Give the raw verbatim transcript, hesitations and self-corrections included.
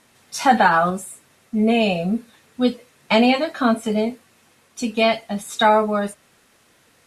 Tebow's name with any other consonant to get a Star Wars